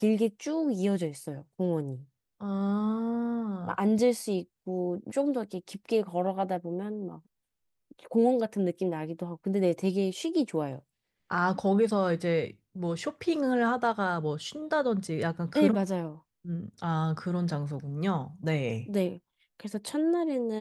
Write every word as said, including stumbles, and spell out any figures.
길게 쭉 이어져 있어요, 공원이. 막 아, 앉을 수 있고, 좀 더 이렇게 깊게 걸어가다 보면 막 공원 같은 느낌 나기도 하고. 근데 네, 되게 쉬기 좋아요. 아, 거기서 이제 뭐 쇼핑을 하다가 뭐 쉰다든지 약간 네, 그런, 맞아요. 음, 아, 그런 장소군요. 네. 네. 그래서 첫날에는